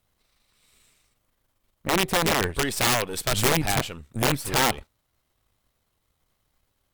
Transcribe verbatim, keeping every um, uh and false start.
Maybe ten yeah, years. Pretty solid, especially the with Hashem. The Absolutely. Top.